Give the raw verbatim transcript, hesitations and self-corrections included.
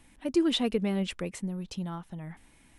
I do wish I could manage breaks in the routine oftener.